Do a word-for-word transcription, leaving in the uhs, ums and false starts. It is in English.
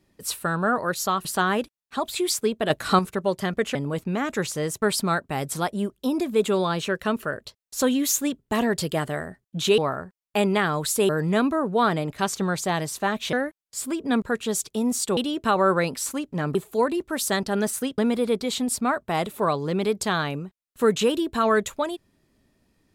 Its firmer or soft side helps you sleep at a comfortable temperature, and with mattresses for smart beds let you individualize your comfort, so you sleep better together. J four. And now save number one in customer satisfaction. Sleep Number purchased in-store. J D Power ranks Sleep Number forty percent on the Sleep Limited Edition smart bed for a limited time. For J D Power twenty